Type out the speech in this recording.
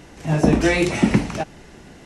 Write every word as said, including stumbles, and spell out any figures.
Has a great